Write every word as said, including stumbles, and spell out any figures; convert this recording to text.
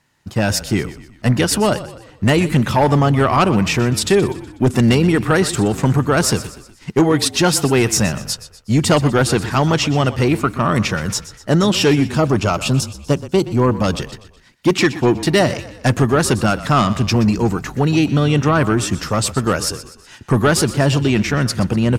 Cast Q. And guess what? Now you can call them on your auto insurance too, with the Name Your Price tool from Progressive. It works just the way it sounds. You tell Progressive how much you want to pay for car insurance, and they'll show you coverage options that fit your budget. Get your quote today at Progressive dot com to join the over twenty-eight million drivers who trust Progressive. Progressive Casualty Insurance Company and